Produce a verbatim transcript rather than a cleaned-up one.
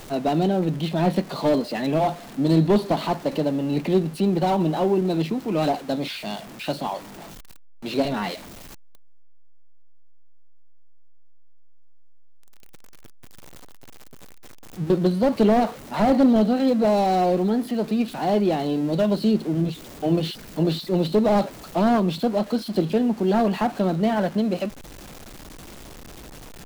بامانه ما بتجيش معايا سكه خالص، يعني اللي هو من البوستر حتى كده، من الكريدت سين بتاعه، من اول ما بشوفه اللي هو لا ده مش مش هسمعه، مش جاي معايا. بالظبط، اللي هو عادي الموضوع يبقى رومانسي لطيف عادي، يعني الموضوع بسيط، ومش ومش ومش ومش تبقى اه مش تبقى قصه الفيلم كلها والحبكه مبنيه على اتنين بيحبوا